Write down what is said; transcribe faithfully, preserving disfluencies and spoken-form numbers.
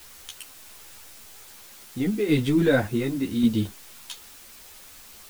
Yimɓe e juula yande Idi.